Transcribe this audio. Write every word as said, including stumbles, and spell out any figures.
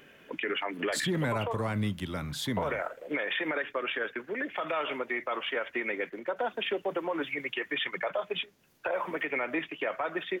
ο κύριος Ανδρουλάκης. Σήμερα προανήγγυλαν. Σήμερα. Ωραία. Ναι, σήμερα έχει παρουσία στη Βουλή. Φαντάζομαι ότι η παρουσία αυτή είναι για την κατάθεση. Οπότε, μόλις γίνει και επίσημη κατάθεση, θα έχουμε και την αντίστοιχη απάντηση